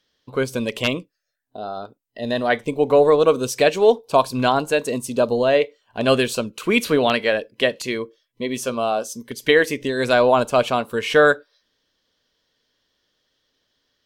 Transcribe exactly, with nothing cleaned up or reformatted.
Lundqvist and the King. Uh, and then I think we'll go over a little bit of the schedule, talk some nonsense, N C double A. I know there's some tweets we want to get get to, maybe some uh, some conspiracy theories I want to touch on for sure.